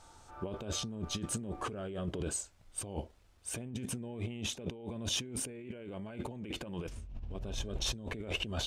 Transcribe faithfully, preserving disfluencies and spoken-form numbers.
私の実のクライアントです。そう。先日納品した動画の修正依頼が舞い込んできたのです。私は血の気が引きました。